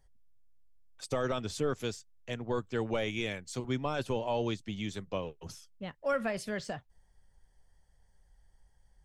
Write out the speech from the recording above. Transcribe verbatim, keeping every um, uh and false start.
start on the surface and work their way in. So we might as well always be using both. Yeah, or vice versa.